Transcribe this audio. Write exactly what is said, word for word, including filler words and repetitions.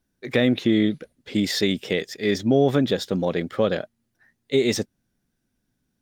GameCube P C kit is more than just a modding product. It is a